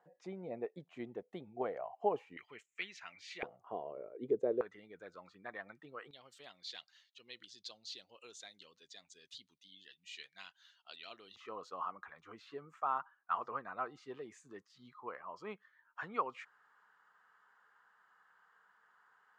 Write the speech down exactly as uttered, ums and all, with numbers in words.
今年的一军的定位哦，或许会非常像哈、哦，一个在乐天，一个在中信，那两个人定位应该会非常像，就 maybe 是中线或二三游的这样子的替补第一人选。那呃有要轮休的时候，他们可能就会先发，然后都会拿到一些类似的机会哈、哦，所以很有趣。